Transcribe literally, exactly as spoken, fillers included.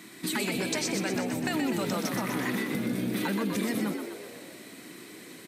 a jednocześnie będą w pełni wodoodporne. Albo drewno